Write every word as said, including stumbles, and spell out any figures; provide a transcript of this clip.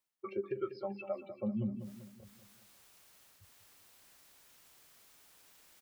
Der Titelsong stammte von ihm.